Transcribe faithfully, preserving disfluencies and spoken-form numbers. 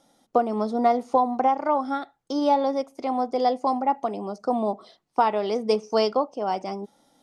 Ponemos una alfombra roja y a los extremos de la alfombra ponemos como faroles de fuego que vayan